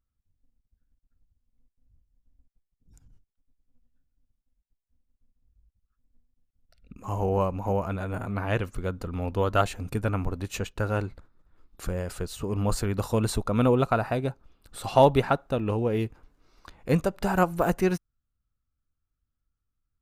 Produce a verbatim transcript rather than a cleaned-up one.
ما هو ما هو انا انا انا عارف بجد الموضوع ده، عشان كده انا مرضتش اشتغل في في السوق المصري ده خالص. وكمان اقول لك على حاجه، صحابي حتى اللي هو ايه، انت بتعرف بقى ترسم